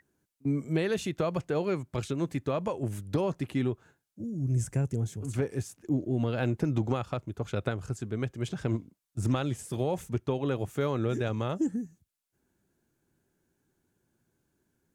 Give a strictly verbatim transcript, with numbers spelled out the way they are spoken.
מאלה שהיא טועה בתיאוריה ופרשנות היא טועה בעובדות, היא כאילו... הוא נזכרתי משהו. והוא מראה, אני אתן דוגמה אחת מתוך שעתיים וחצי, באמת, אם יש לכם זמן לשרוף בתור לרופא או אני לא יודע מה,